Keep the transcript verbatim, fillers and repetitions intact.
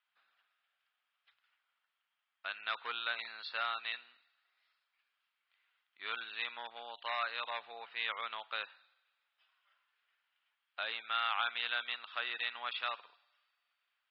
أن كل إنسان يلزمه طائره في عنقه، أي ما عمل من خير وشر